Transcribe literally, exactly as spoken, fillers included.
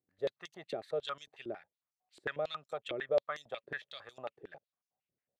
ଯେତିକି ଚାଷ ଜମି ଥିଲା ସେମାନଙ୍କ ଚଳିବା ପାଇଁ ଯଥେଷ୍ଟ ହେଉନଥିଲା।